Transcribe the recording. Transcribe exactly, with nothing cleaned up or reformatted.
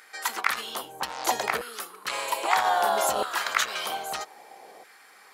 To the beat, to the groove. Let me see.